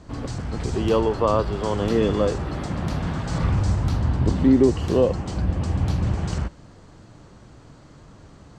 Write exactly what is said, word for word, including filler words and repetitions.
Look at the yellow visors on the headlight. The Beetle truck.